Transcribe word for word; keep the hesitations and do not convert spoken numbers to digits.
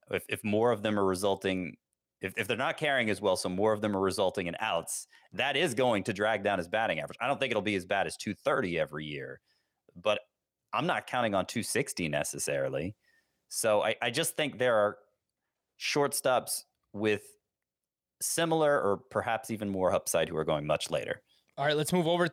if, if more of them are resulting, if, if they're not carrying as well, so more of them are resulting in outs, that is going to drag down his batting average. I don't think it'll be as bad as two thirty every year, but I'm not counting on two sixty necessarily. So I, I just think there are shortstops with similar or perhaps even more upside who are going much later. All right, let's move over